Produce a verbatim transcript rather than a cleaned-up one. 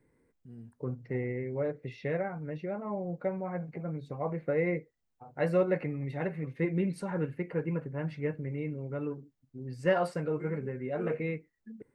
مم. كنت واقف في الشارع ماشي انا وكم واحد كده من صحابي فايه. عايز اقول لك ان مش عارف الف... مين صاحب الفكره دي، ما تفهمش جت منين وجاله، وازاي اصلا جاله فكره زي دي. قال لك ايه؟